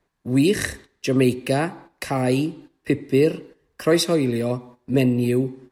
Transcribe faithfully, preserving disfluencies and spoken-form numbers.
wych, Jamaica, cai, pupur, croeshoelio, menyw,